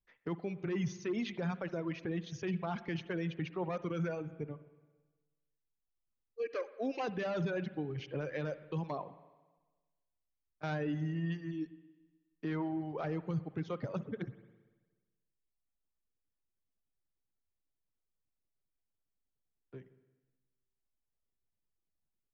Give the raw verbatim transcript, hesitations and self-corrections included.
Eu comprei seis garrafas d'água diferentes, de seis marcas diferentes, pra gente provar todas elas, entendeu? Então, uma delas era de boas, era, era normal. Aí eu, aí eu comprei só aquela.